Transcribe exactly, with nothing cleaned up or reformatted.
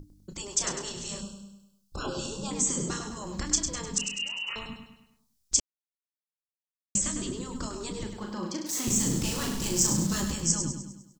Tình trạng nghỉ việc. Quản lý nhân sự bao gồm các chức năng xác định nhu cầu nhân lực của tổ chức, xây dựng kế hoạch tuyển dụng và tuyển dụng.